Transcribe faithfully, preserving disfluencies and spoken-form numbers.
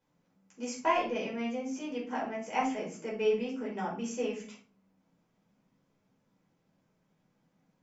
Despite the emergency department's efforts, the baby could not be saved.